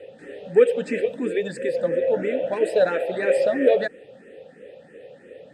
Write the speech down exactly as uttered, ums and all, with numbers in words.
Vou discutir junto com os líderes que estão junto comigo qual será a filiação e, obviamente,